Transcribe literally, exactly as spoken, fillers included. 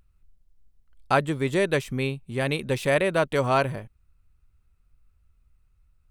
ਅੱਜ ਵਿਜੈ ਦਸ਼ਮੀ ਯਾਨੀ ਦੁਸ਼ਹਿਰੇ ਦਾ ਤਿਉਹਾਰ ਹੈ।